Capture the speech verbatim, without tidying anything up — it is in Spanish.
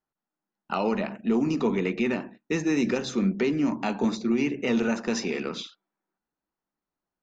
Ahora lo único que le queda es dedicar su empeño a construir el rascacielos.